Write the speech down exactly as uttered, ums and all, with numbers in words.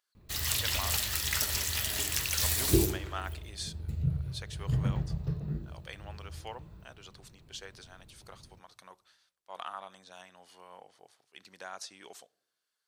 zeg maar, wat heel veel meemaken is uh, seksueel geweld uh, op een of andere vorm. Uh, dus dat hoeft niet per se te zijn dat je verkracht wordt, maar dat kan ook een bepaalde aanranding zijn of, uh, of, of, of intimidatie of